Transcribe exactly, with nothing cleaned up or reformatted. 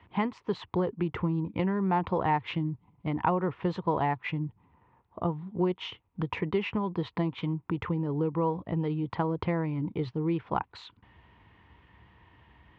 Hence the split between inner mental action and outer physical action, of which the traditional distinction between the liberal and the utilitarian is the reflex.